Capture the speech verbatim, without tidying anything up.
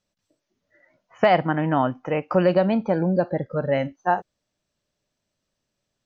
Fermano inoltre collegamenti a lunga percorrenza